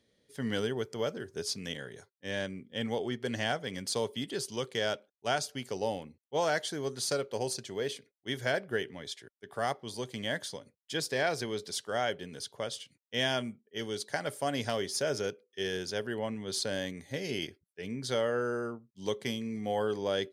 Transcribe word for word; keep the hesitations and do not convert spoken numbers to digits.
familiar with the weather that's in the area and, and what we've been having. And so if you just look at last week alone, well, actually, we'll just set up the whole situation. We've had great moisture. The crop was looking excellent, just as it was described in this question. And it was kind of funny how he says it, is everyone was saying, hey, things are looking more like